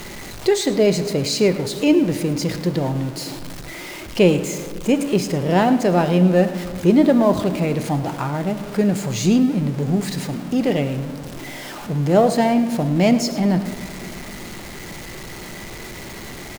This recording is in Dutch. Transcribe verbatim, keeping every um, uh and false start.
Tussen deze twee cirkels in bevindt zich de donut. Kate, dit is de ruimte waarin we, binnen de mogelijkheden van de aarde, kunnen voorzien in de behoeften van iedereen. Om welzijn van mens en natuur.